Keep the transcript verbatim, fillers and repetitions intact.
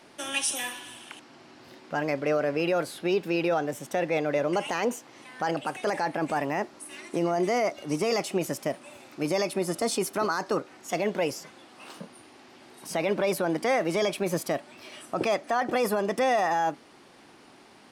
பாருங்கள், இப்படி ஒரு வீடியோ, ஒரு ஸ்வீட் வீடியோ. அந்த சிஸ்டருக்கு என்னுடைய ரொம்ப தேங்க்ஸ். பாருங்கள், பக்கத்தில் காட்டுறேன் பாருங்கள். இவங்க வந்து Vijayalakshmi sister. Vijayalakshmi sister, she's from Attur. Second prize second prize வந்துட்டு Vijayalakshmi sister. Okay, third prize வந்துட்டு